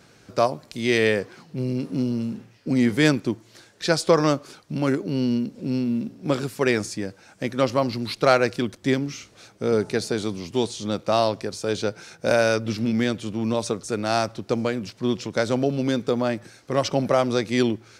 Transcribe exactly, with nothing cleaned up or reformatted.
Tal, que é um, um, um evento que já se torna uma, um, um, uma referência em que nós vamos mostrar aquilo que temos, uh, quer seja dos doces de Natal, quer seja uh, dos momentos do nosso artesanato, também dos produtos locais. É um bom momento também para nós comprarmos aquilo